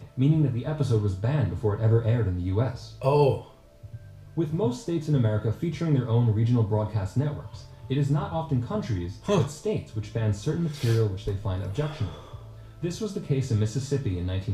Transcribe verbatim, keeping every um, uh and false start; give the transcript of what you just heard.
meaning that the episode was banned before it ever aired in the U S. Oh. With most states in America featuring their own regional broadcast networks, it is not often countries, huh. but states which ban certain material which they find objectionable. This was the case in Mississippi in nineteen